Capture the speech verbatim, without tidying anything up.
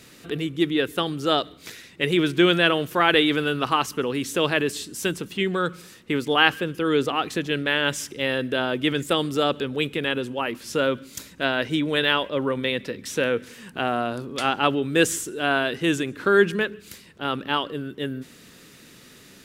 and he'd give you a thumbs up. And he was doing that on Friday, even in the hospital. He still had his sense of humor. He was laughing through his oxygen mask and uh, giving thumbs up and winking at his wife. So uh, he went out a romantic. So uh, I, I will miss uh, his encouragement um, out in, in